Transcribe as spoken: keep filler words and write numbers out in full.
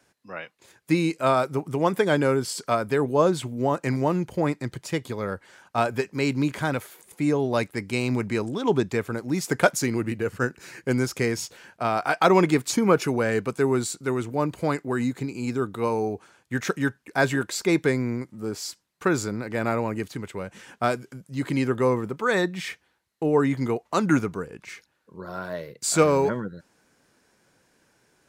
Right. The uh, the the one thing I noticed, uh, there was one in one point in particular uh, that made me kind of feel like the game would be a little bit different. At least the cutscene would be different in this case. Uh, I, I don't want to give too much away, but there was there was one point where you can either go you're tr- you're as you're escaping this prison. Again, I don't want to give too much away. Uh, you can either go over the bridge or you can go under the bridge. Right. So. I remember that.